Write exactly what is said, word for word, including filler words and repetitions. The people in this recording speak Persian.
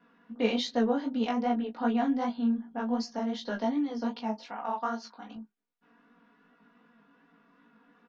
به اشتباه بی‌ادبی پایان دهیم و گسترش دادن نزاکت را آغاز کنیم.